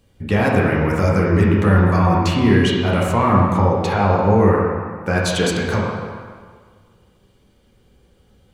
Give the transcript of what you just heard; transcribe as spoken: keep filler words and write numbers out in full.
Gathering with other Midburn volunteers at a farm called Tal Or. That's just a couple